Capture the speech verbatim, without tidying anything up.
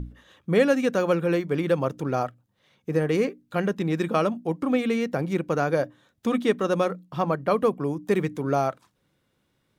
மேலதிக தகவல்களை வெளியிட மறுத்துள்ளார். இதனிடையே கண்டத்தின் எதிர்காலம் ஒற்றுமையிலேயே தங்கியிருப்பதாக துருக்கிய பிரதமர் அஹமட் டவுட்டோக்லு தெரிவித்துள்ளார்.